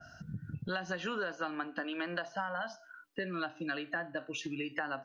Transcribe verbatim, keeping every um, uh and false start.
Les ajudes del manteniment de sales tenen la finalitat de possibilitar la